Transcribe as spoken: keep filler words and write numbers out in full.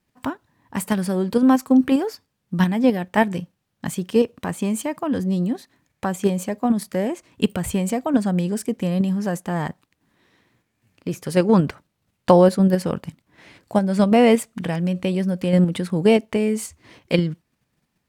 hasta los adultos más cumplidos van a llegar tarde. Así que paciencia con los niños, paciencia con ustedes y paciencia con los amigos que tienen hijos a esta edad. Listo, segundo, todo es un desorden. Cuando son bebés, realmente ellos no tienen muchos juguetes, el